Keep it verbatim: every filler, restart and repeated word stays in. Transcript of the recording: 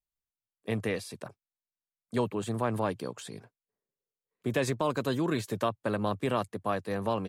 En tee sitä. Joutuisin vain vaikeuksiin. Pitäisi palkata juristi tappelemaan piraattipaitojen valmistajia